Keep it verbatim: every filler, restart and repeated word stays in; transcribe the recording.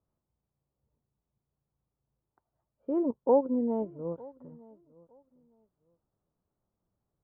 фильм огненные версты